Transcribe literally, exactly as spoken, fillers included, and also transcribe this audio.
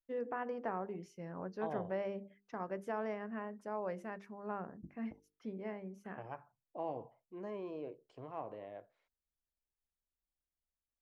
去巴厘岛旅行，我就准哦备找个教练让他教我一下冲浪，看体验一下。啊哦，那挺好的诶。